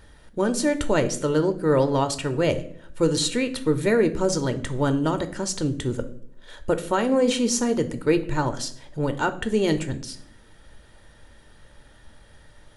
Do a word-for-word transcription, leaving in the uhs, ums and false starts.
Once or twice the little girl lost her way, for the streets were very puzzling to one not accustomed to them. But finally she sighted the great palace and went up to the entrance.